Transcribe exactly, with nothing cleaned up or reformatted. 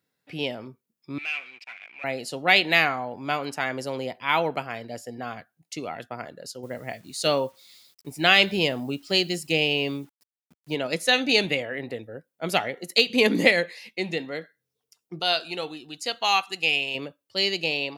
p.m. Mountain Time, right? So right now, Mountain Time is only an hour behind us and not two hours behind us or whatever have you. So it's nine p.m. We played this game. You know, it's seven p.m. there in Denver. I'm sorry, it's eight p.m. there in Denver. But, you know, we, we tip off the game, play the game,